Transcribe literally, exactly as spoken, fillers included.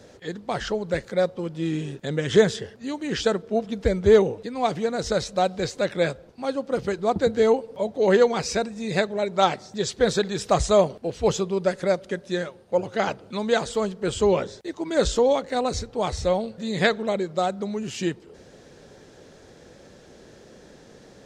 Ele baixou o decreto de emergência e o Ministério Público entendeu que não havia necessidade desse decreto. Mas o prefeito não atendeu, ocorreu uma série de irregularidades, dispensa de licitação, por força do decreto que ele tinha colocado, nomeações de pessoas, e começou aquela situação de irregularidade do município.